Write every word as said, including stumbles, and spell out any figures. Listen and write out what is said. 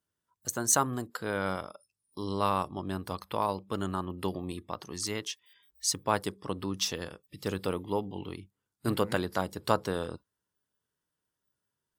Asta înseamnă că la momentul actual, până în anul două mii patruzeci, se poate produce pe teritoriul globului, în totalitate, toată